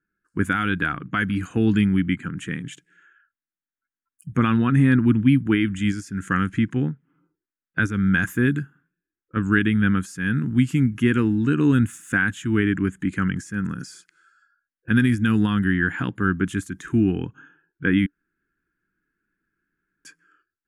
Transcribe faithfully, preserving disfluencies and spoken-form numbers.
without a doubt. By beholding, we become changed. But on one hand, when we wave Jesus in front of people as a method of ridding them of sin, we can get a little infatuated with becoming sinless. And then he's no longer your helper, but just a tool that you...